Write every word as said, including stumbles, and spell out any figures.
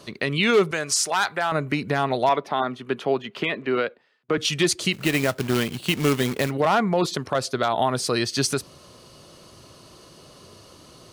And you have been slapped down and beat down a lot of times. You've been told you can't do it, but you just keep getting up and doing it. You keep moving. And what I'm most impressed about, honestly, is just this